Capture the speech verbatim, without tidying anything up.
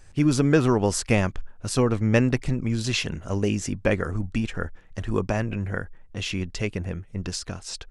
He was a miserable scamp, a sort of mendicant musician, a lazy beggar who beat her and who abandoned her as she had taken him in disgust.